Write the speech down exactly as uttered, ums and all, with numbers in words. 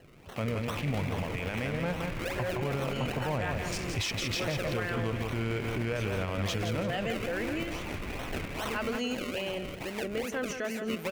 amikor kimondom a véleményemet, akkor, akkor baj lesz. És, és, és ettől tudod ő, ő előre van, és ez nem? eleven thirty I believe, and the midterm stress relief